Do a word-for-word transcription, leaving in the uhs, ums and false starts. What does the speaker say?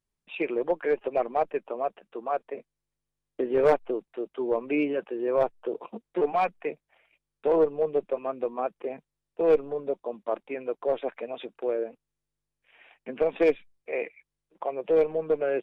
decirle, vos querés tomar mate, tomate tu mate, te llevas tu, tu, tu bombilla, te llevas tu, tu mate, todo el mundo tomando mate, todo el mundo compartiendo cosas que no se pueden. Entonces, eh, cuando todo el mundo me